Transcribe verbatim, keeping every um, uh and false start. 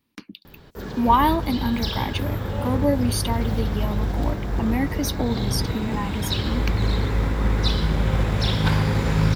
While an undergraduate, Gerber restarted the Yale Record, America's oldest student magazine.